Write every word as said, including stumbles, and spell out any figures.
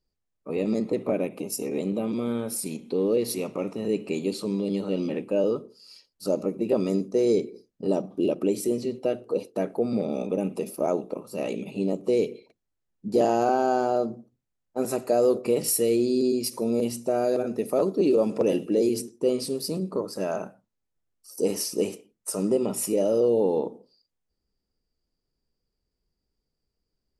Obviamente para que se venda más y todo eso, y aparte de que ellos son dueños del mercado, o sea, prácticamente la, la PlayStation está, está como Grand Theft Auto, o sea, imagínate, ya han sacado que seis con esta Grand Theft Auto y van por el PlayStation cinco, o sea, es, es- son demasiado